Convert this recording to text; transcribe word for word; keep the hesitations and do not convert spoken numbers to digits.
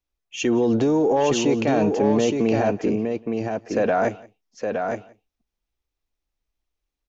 She will do all she, she can to make me happy, make me happy, said I, said I.